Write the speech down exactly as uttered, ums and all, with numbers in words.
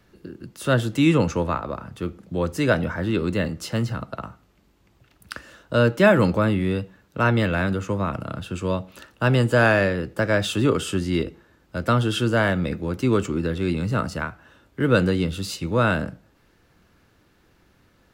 算是第一种说法吧，就我自己感觉还是有一点牵强的啊。呃，第二种关于拉面来源的说法呢，是说拉面在大概十九世纪，呃，当时是在美国帝国主义的这个影响下，日本的饮食习惯